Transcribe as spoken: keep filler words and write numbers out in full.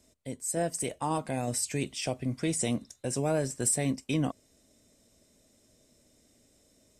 It serves the Argyle Street shopping precinct as well as the Saint Enoch.